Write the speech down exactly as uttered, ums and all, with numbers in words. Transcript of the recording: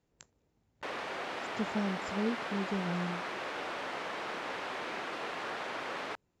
стефан цвейг магеллан